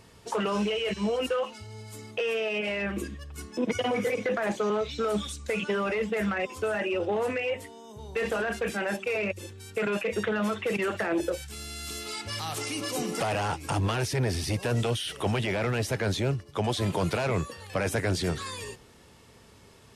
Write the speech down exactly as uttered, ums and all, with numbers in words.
Colombia y el mundo. Eh, un día muy triste para todos los seguidores del maestro Darío Gómez, de todas las personas que, que, lo, que, que lo hemos querido tanto. Para amar se necesitan dos. ¿Cómo llegaron a esta canción? ¿Cómo se encontraron para esta canción?